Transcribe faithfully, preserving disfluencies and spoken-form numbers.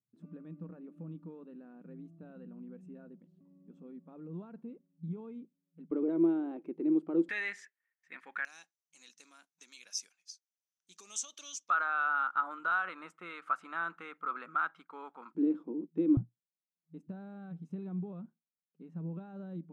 suplemento radiofónico de la revista de la Universidad de México. Yo soy Pablo Duarte y hoy el programa que tenemos para ustedes se enfocará en el tema de migraciones. Y con nosotros, para ahondar en este fascinante, problemático, complejo tema, está Giselle Gamboa, que es abogada y